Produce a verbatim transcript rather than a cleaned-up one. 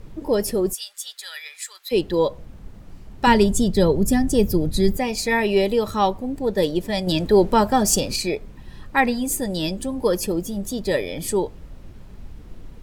中国囚禁记者人数最多。巴黎记者无疆界组织在十二月六号公布的一份年度报告显示，二零一四年中国囚禁记者人数